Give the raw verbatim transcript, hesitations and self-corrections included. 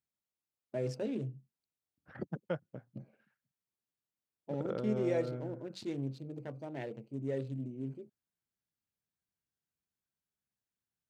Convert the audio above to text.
É isso aí. Um queria, agi- um, um time, o time do Capitão América, queria agir livre.